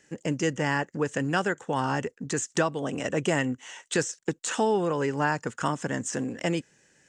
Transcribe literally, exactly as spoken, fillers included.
and did that with another quad, just doubling it. Again, just a totally lack of confidence in any